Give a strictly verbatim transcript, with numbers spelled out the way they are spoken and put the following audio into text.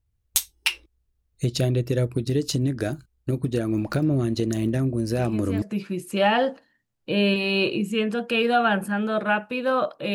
ekyandetera kugira ekiniga n'okugira ngu mukama wanje nayenda ngu nzamura inteligencia artificial, eh, y siento que he ido avanzando rápido. eh,